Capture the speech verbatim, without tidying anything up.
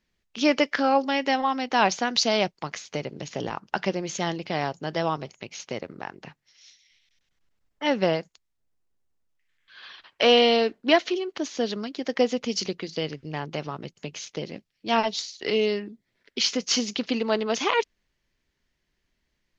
Ya da kalmaya devam edersem şey yapmak isterim mesela. Akademisyenlik hayatına devam etmek isterim ben de. Evet. Ee, ya film tasarımı ya da gazetecilik üzerinden devam etmek isterim. Yani e, işte çizgi film animasyon her